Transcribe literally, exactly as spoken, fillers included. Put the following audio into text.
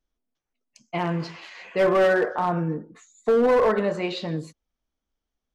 And there were um, four organizations